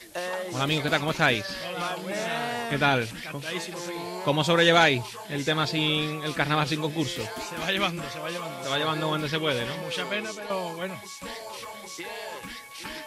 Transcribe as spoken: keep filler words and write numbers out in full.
Hola amigos, ¿qué tal? ¿Cómo estáis? Hola, ¿qué tal? ¿Cómo sobrelleváis el tema sin el carnaval sin concurso? Se va llevando, se va llevando. Se va llevando cuando se puede, ¿no? Mucha pena, pero bueno.